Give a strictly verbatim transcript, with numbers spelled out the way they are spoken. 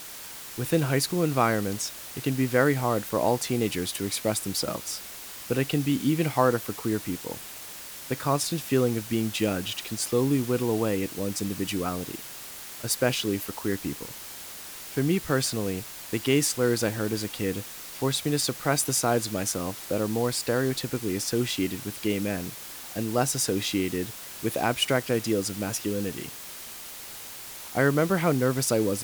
Within high school environments, it can be very hard for all teenagers to express themselves, but it can be even harder for queer people. The constant feeling of being judged can slowly whittle away at one's individuality, especially for queer people. For me personally, the gay slurs I heard as a kid forced me to suppress the sides of myself that are more stereotypically associated with gay men and less associated with abstract ideals of masculinity. I remember how nervous I was